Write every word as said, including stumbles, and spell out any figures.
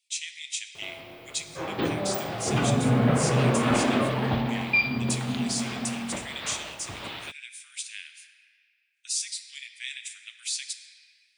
Championship game, which included packed student sections for both sides for the football game. The two highly seeded teams traded shots in a competitive first half. A six-point advantage for number six.